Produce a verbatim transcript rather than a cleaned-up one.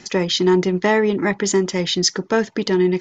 and invariant representations could both be done in a